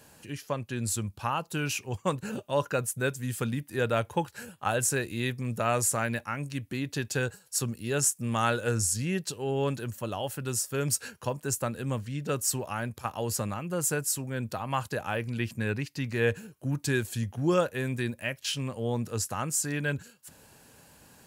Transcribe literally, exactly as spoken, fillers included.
Ich fand den sympathisch und auch ganz nett, wie verliebt er da guckt, als er eben da seine Angebetete zum ersten Mal äh, sieht. Und im Verlaufe des Films kommt es dann immer wieder zu ein paar Auseinandersetzungen. Da macht er eigentlich eine richtige gute Figur in den Action- und äh, Stunt-Szenen.